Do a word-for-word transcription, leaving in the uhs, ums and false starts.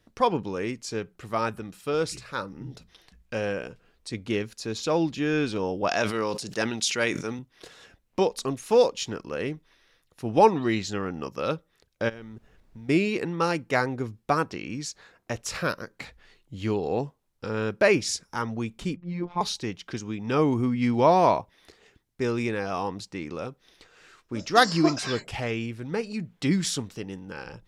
probably to provide them first-hand uh, to give to soldiers or whatever, or to demonstrate them. But unfortunately, for one reason or another, um, me and my gang of baddies attack your uh, base, and we keep you hostage because we know who you are, billionaire arms dealer. We drag you into a cave and make you do something in there.